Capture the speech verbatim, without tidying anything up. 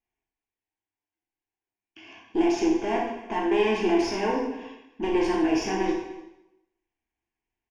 La ciutat també és la seu de les ambaixades